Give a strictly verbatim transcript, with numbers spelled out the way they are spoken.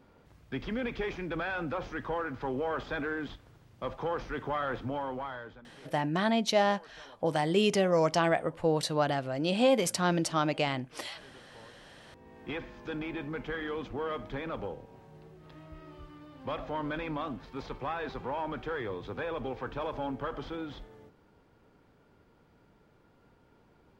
The communication demand thus recorded for war centres, of course, requires more wires. And their manager or their leader or direct report or whatever. And you hear this time and time again. If the needed materials were obtainable. But for many months, the supplies of raw materials available for telephone purposes